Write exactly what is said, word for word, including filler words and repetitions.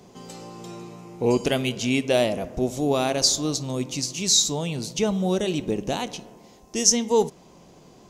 Outra medida era povoar as suas noites de sonhos de amor à liberdade, desenvolver